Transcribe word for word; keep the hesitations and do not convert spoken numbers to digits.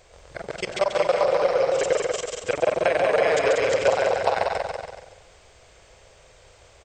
Keep talking about the demonstration. Then one day,